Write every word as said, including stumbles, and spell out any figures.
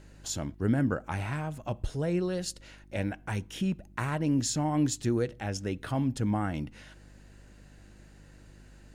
Some. Remember, I have a playlist and I keep adding songs to it as they come to mind.